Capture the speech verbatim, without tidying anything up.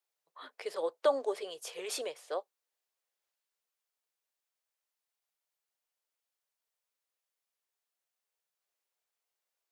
그래서 어떤 고생이 제일 심했어?